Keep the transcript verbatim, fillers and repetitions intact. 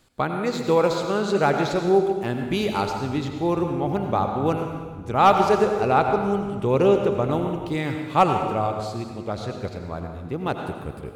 پننِس دورس منٛز راجیہ سبھُک ایم پی آسنہٕ وِزِ کوٚر موہن بابوَن درٛاگ زدٕ علاقن ہُنٛد دورٕ تہٕ بنووُن کینٛہہ حل درٛاگ سۭتۍ مُتٲثِر گژھن والٮ۪ن ہٕنٛدِ مدتہٕ خٲطرٕ۔